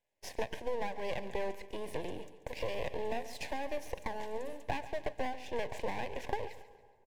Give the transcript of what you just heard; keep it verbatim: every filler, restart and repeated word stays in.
It's flexible, lightweight, and builds easily. Okay, let's try this on. That's what the brush looks like. It's quite